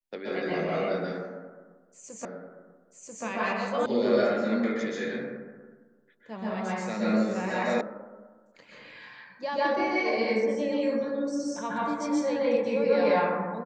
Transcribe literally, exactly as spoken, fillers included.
Tabii tabii. Var var neden? Süper. Süper. O zaman O da versin bakayım şeye. tamam aşkım, Sen çok güzel. nasıl? Ya bir de e, senin yurdunuz hafta içine denk geliyor ya.